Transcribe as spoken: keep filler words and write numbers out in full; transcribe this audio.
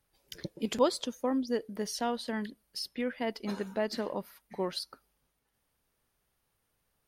It was to form the, the southern spearhead in the Battle of Kursk.